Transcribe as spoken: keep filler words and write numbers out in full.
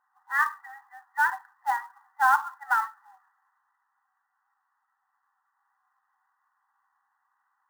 Master does not ascend to the top of the mountain.